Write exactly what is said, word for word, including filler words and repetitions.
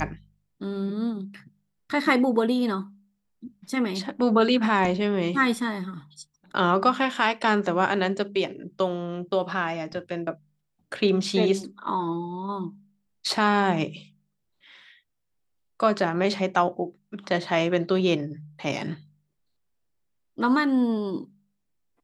กันอืมคล้ายๆบลูเบอร์รี่เนาะใช่ไหมบลูเบอร์รี่พายใช่ไหมใช่ใช่ค่ะอ๋อก็คล้ายๆกันแต่ว่าอันนั้นจะเปลี่ยนตรงตัวพายอ่ะจะเป็นแบบครีมชีเป็นสอ๋อใช่ก็จะไม่ใช้เตาอบจะใช้เป็นตู้เย็นแทนแล้วมัน